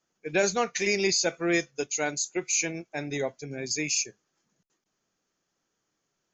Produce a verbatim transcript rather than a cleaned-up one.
It does not cleanly separate the transcription and the optimization.